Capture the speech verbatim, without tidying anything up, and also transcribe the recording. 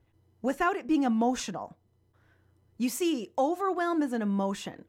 without it being emotional. You see, overwhelm is an emotion.